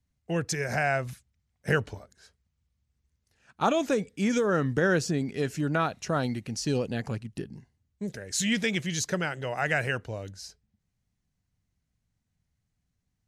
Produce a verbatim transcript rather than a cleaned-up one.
or to have hair plugs. I don't think either are embarrassing if you're not trying to conceal it and act like you didn't. Okay, so you think if you just come out and go, I got hair plugs.